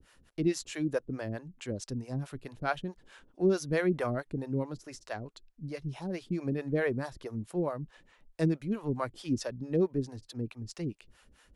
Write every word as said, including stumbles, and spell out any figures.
It is true that the man, dressed in the African fashion, was very dark and enormously stout, yet he had a human and very masculine form, and the beautiful Marquise had no business to make a mistake.